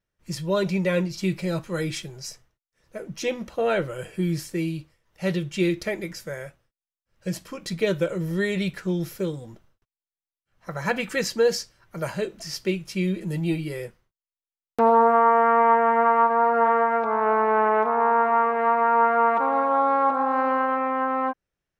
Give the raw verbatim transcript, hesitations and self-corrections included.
is winding down its U K operations. Now, Jim Pyra, who's the head of geotechnics there, has put together a really cool film. Have a happy Christmas, and I hope to speak to you in the new year.